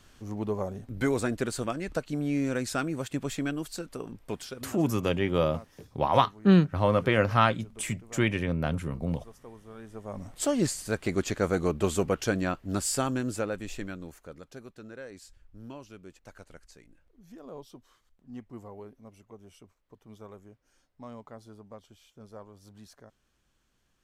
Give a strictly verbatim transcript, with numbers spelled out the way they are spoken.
wybudowali. Było zainteresowanie takimi rejsami właśnie po Siemianówce? To potrzebne. 兔子的这个娃娃，嗯，然后呢背着他去追着这个男主人公的。Co jest takiego ciekawego do zobaczenia na samym zalewie Siemianówka? Dlaczego ten rejs może być tak atrakcyjny? Wiele osób nie pływało na przykład jeszcze po tym zalewie. Mają okazję zobaczyć ten zalew z bliska.